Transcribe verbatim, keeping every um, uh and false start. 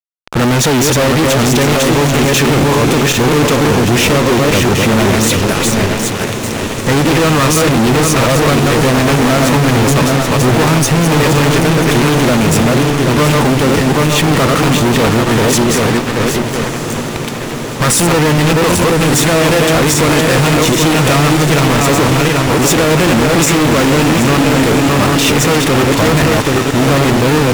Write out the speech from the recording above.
그러면서 이스라엘이 전쟁을 기록해주고 거듭 노골적으로 무시하고 있다고 비난했습니다. 에이드리언 왕은 이번 나라관 대변인을 위한 성명에서 무고한 생명의 손실은 비밀이라면서만 이번 공격에 심각한 문제를 보였습니다. 왓슨 대변인은 또 이스라엘의 자위권에 대한 지시당한 것이라면서 이스라엘은 이스라엘 관련 인원들과 시설들을 포함해 인간인들을